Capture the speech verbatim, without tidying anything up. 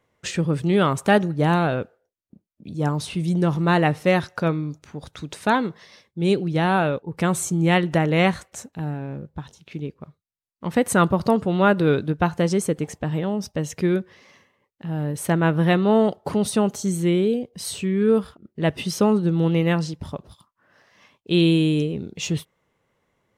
Je suis revenue à un stade où il y a, euh, il y a un suivi normal à faire comme pour toute femme, mais où il n'y a euh, aucun signal d'alerte euh, particulier, quoi. En fait, c'est important pour moi de, de partager cette expérience parce que euh, ça m'a vraiment conscientisée sur la puissance de mon énergie propre. Et je